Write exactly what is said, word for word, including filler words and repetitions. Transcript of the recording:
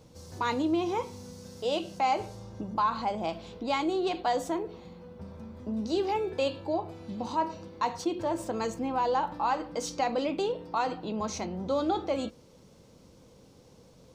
पानी में है, एक पैर बाहर है, यानी ये पर्सन गिव एंड टेक को बहुत अच्छी तरह समझने वाला और स्टेबिलिटी और इमोशन दोनों तरीके